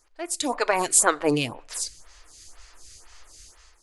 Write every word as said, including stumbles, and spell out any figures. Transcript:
Let's talk about something else.